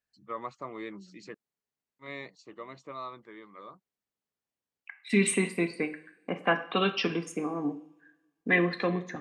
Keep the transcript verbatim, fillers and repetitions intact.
Roma está muy bien. Y se come, se come extremadamente bien, ¿verdad? Sí, sí, sí, sí. Está todo chulísimo, vamos. Me gustó mucho.